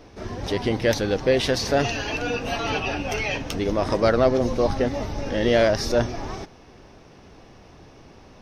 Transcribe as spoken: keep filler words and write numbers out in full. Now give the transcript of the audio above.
Check-in کسی در پیش هسته دیگه ما خبر نبودم تو وقتی یعنی هسته